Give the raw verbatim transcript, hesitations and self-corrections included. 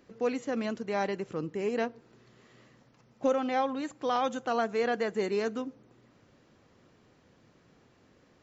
Policiamento de Área de Fronteira, Coronel Luiz Cláudio Talaveira de Azeredo,